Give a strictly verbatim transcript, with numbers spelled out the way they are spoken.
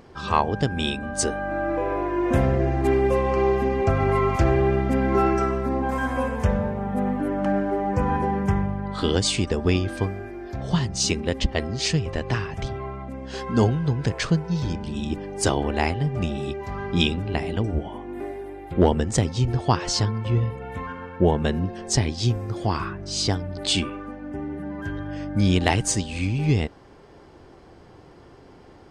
豪的名字。和煦的微风唤醒了沉睡的大地，浓浓的春意里走来了你，迎来了我。我们在樱花相约，我们在樱花相聚。你来自愉悦